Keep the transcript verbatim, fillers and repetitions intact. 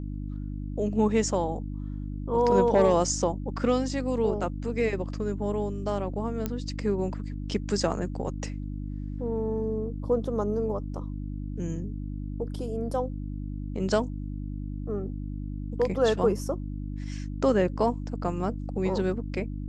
옹호해서 어, 막 돈을 어, 벌어왔어. 뭐 그런 식으로 어, 나쁘게 막 돈을 벌어온다라고 하면 솔직히 그건 그렇게 기쁘지 않을 것 같아. 음, 그건 좀 맞는 것 같다. 음, 오케이, 인정. 인정? 응. 너 오케이, 또 낼 거 좋아. 있어? 또 낼 거? 잠깐만, 고민 좀 어. 해볼게.